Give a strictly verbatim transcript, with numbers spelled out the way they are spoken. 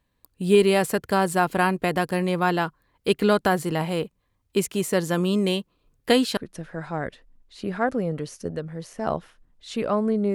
ये रियासत का ज़ाफ़रान पैदा करने वाला इकलौता ज़िला है। इसकी सरज़मीन ने कई Of her heart. She hardly understood them herself. She only knew